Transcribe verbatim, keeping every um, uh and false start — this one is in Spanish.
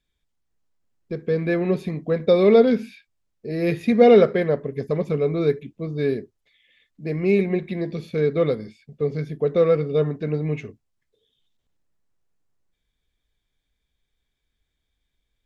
Depende, unos cincuenta dólares. Eh, sí vale la pena porque estamos hablando de equipos de, de mil, mil quinientos eh, dólares. Entonces cincuenta dólares realmente no es mucho.